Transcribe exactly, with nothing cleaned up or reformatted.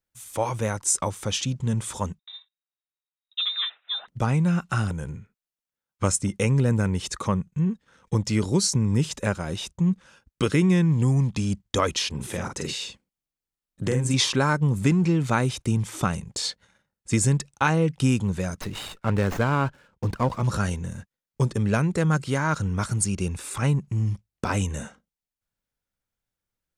Vorwärts auf verschiedenen Fronten. Beinahe ahnen. Was die Engländer nicht konnten und die Russen nicht erreichten, bringen nun die Deutschen fertig. Denn sie schlagen windelweich den Feind. Sie sind allgegenwärtig an der Saar und auch am Rheine. Und im Land der Magyaren machen sie den Feinden Beine.